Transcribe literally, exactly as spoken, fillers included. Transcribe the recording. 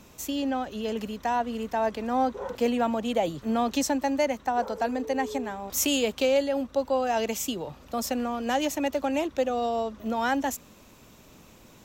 Sí, no, y él gritaba y gritaba que no, que él iba a morir ahí. No quiso entender, estaba totalmente enajenado. Sí, es que él es un poco agresivo, entonces no, nadie se mete con él, pero no anda.